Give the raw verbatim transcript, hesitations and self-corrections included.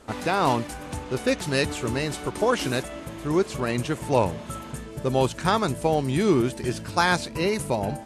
Down, the fix mix remains proportionate through its range of flow. The most common foam used is Class A foam,